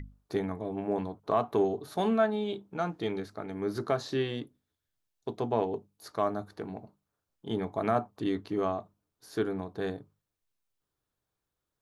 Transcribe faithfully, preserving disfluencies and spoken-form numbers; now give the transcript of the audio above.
ていうのが思うのと、あと、そんなに、なんていうんですかね、難しい言葉を使わなくてもいいのかなっていう気はするので、